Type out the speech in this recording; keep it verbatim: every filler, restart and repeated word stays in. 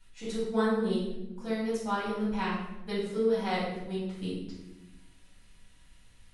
She took one leap, clearing its body in the path, then flew ahead with winged feet.